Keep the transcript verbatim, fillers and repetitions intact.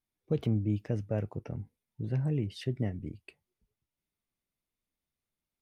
Потім бійка з беркутом. Взагалі, щодня бійки.